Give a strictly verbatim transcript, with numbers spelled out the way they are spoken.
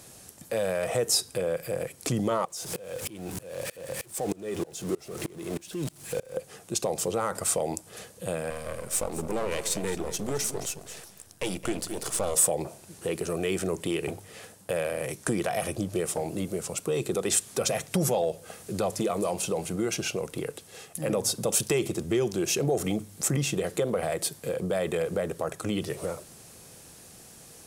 Uh, het uh, uh, klimaat uh, in, uh, van de Nederlandse beursgenoteerde industrie. Uh, de stand van zaken van, uh, van de belangrijkste Nederlandse beursfondsen. En je kunt in het geval van zeker zo'n nevennotering, uh, kun je daar eigenlijk niet meer van, niet meer van spreken. Dat is, dat is eigenlijk toeval dat die aan de Amsterdamse beurs is genoteerd. Ja. En dat, dat vertekent het beeld dus. En bovendien verlies je de herkenbaarheid uh, bij, de, bij de particulier. Die denkt, nou,